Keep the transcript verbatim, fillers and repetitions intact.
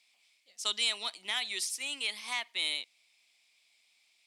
Yeah. So then one, now you're seeing it happen